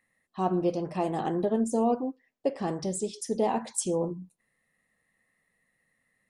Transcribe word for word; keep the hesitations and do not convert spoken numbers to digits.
Haben wir denn keine anderen Sorgen?, bekannte sich zu der Aktion.